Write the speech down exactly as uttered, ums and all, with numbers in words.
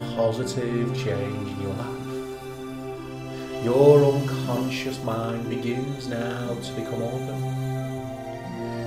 positive change in your life. Your unconscious mind begins now to become open.